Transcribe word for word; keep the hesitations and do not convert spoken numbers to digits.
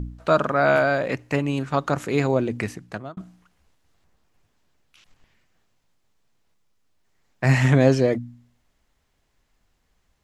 اختار آه، التاني يفكر في ايه هو اللي كسب. تمام. ماشي.